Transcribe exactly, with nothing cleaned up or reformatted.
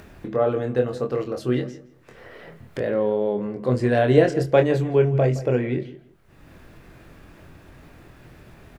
y probablemente nosotros las suyas. Pero, ¿considerarías que España es un buen país para vivir?